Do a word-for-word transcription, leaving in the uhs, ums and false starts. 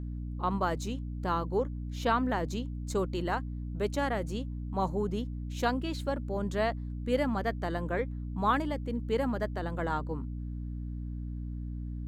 அம்பாஜி, தாகூர், ஷாம்லாஜி, சோட்டிலா, பெச்சாராஜி, மஹூதி, ஷங்கேஷ்வர் போன்ற பிற மதத் தலங்கள் மாநிலத்தின் பிற மதத் தலங்களாகும்.